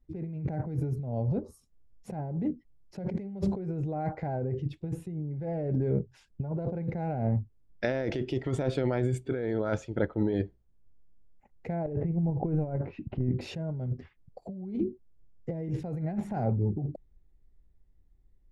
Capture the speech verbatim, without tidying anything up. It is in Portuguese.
experimentar coisas novas, sabe? Só que tem umas coisas lá, cara, que tipo assim, velho, não dá pra encarar. É, o que, que, que você acha mais estranho lá, assim, pra comer? Cara, tem uma coisa lá que, que que chama cuy, e aí eles fazem assado. O